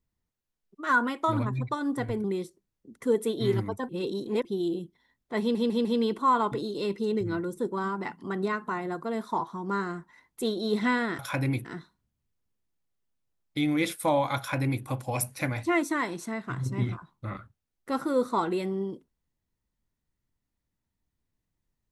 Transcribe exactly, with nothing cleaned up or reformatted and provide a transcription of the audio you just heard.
เปล่าไม่ต้นค่ะหรือว่าไม่ถ้าต้นจะเป็น English คือ จี อี อืมแล้วก็จะ เอ อี เอ พี แต่ทีทีทีทีนี้พอเราไป อี เอ พี หนึ่งเราอืมรู้สึกว่าแบบมันยากไปเราก็เลยขอเขามา จี อี ห้า academic อ่ะ English for academic purpose ใช่ไหม ใช่ใช่ใช่ค่ะใช่ อี พี ค่ะอ่าก็คือขอเรียน